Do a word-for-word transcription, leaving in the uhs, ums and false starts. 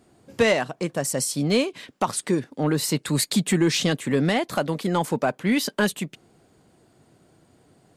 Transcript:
Le père est assassiné parce que, on le sait tous, qui tue le chien tue le maître, donc il n'en faut pas plus. Un stupide.